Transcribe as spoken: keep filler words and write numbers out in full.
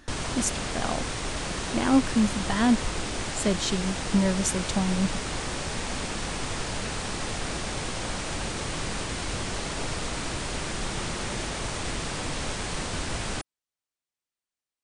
"Mister Bell, now comes the bad," said she, nervously toying.